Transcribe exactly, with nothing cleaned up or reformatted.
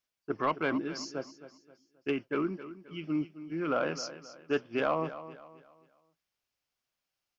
The problem is that they don't even realize that they are